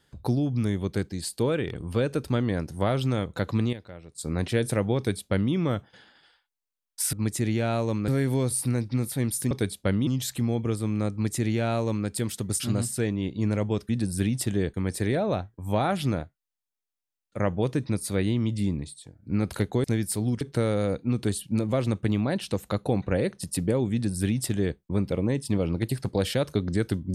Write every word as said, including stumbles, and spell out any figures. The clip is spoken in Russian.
клубной вот этой истории, в этот момент важно, как мне кажется, начать работать помимо с материалом, своего, над, над своим сценарием, работать помимическим образом над материалом, над тем, чтобы mm-hmm. на сцене и наработать, видят зрители материала, важно работать над своей медийностью, над какой становиться лучше. Это, ну, то есть важно понимать, что в каком проекте тебя увидят зрители в интернете, неважно, на каких-то площадках, где ты